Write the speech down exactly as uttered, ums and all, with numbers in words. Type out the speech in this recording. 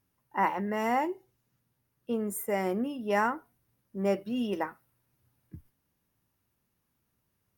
أعمال إنسانية نبيلة.